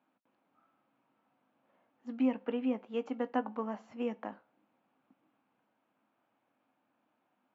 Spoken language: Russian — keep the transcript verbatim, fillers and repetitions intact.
сбер привет я тебя так была света